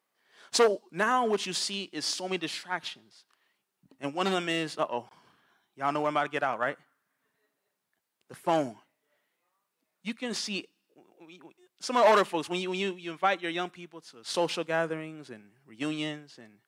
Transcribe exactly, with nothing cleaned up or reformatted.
So now what you see is so many distractions. And one of them is, uh-oh, y'all know where I'm about to get out, right? The phone. You can see, some of the older folks, when you, when you, you invite your young people to social gatherings and reunions and